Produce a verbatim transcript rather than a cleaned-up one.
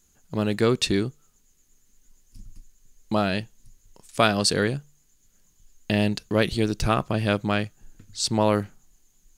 I'm going to go to my files area, and right here at the top I have my smaller